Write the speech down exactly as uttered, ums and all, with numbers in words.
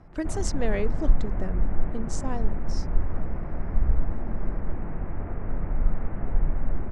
Princess Mary looked at them in silence.